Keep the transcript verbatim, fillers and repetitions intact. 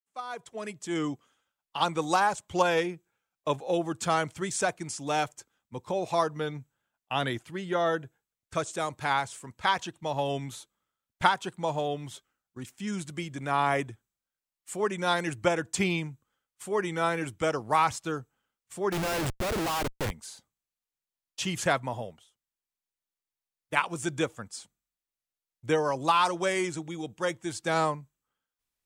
five twenty-two on the last play of overtime, three seconds left. Mecole Hardman on a three-yard touchdown pass from Patrick Mahomes. Patrick Mahomes refused to be denied. 49ers better team. 49ers better roster. 49ers better a lot of things. Chiefs have Mahomes. That was the difference. There are a lot of ways that we will break this down.